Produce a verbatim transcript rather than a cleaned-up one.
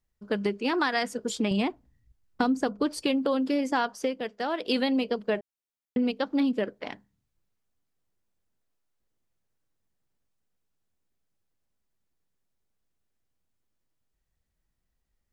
कर देती है। हमारा ऐसा कुछ नहीं है, हम सब कुछ स्किन टोन के हिसाब से करते हैं और इवन मेकअप करते हैं, मेकअप नहीं करते हैं।